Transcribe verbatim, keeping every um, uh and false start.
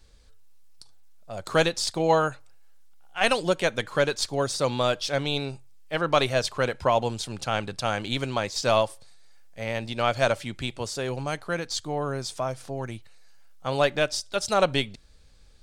Uh, credit score. I don't look at the credit score so much. I mean, everybody has credit problems from time to time, even myself. And, you know, I've had a few people say, well, my credit score is five forty. I'm like, that's that's not a big deal.